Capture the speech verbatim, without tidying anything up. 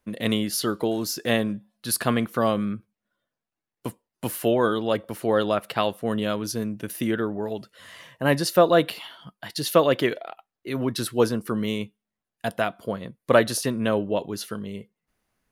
in any circles, and just coming from b- before, like before I left California, I was in the theater world, and I just felt like I just felt like it it would just wasn't for me at that point, but I just didn't know what was for me.